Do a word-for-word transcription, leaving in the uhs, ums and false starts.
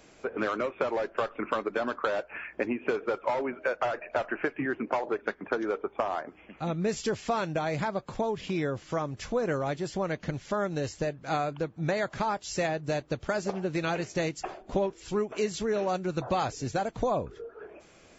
and there are no satellite trucks in front of the Democrat, and he says that's always, after fifty years in politics, I can tell you that's a sign. Uh, Mister Fund, I have a quote here from Twitter. I just want to confirm this, that uh, the Mayor Koch said that the President of the United States, quote, threw Israel under the bus. Is that a quote?